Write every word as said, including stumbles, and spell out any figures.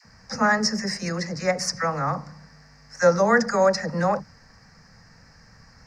plant of the field had yet sprung up, for the Lord God had not